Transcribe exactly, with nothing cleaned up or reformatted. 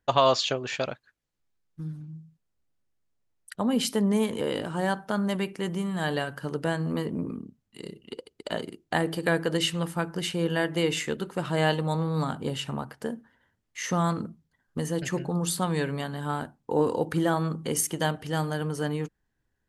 Daha az çalışarak. Hmm. Ama işte ne e, hayattan ne beklediğinle alakalı. Ben me- e, erkek arkadaşımla farklı şehirlerde yaşıyorduk ve hayalim onunla yaşamaktı. Şu an mesela Hı çok hı. umursamıyorum yani ha o, o plan eskiden planlarımız hani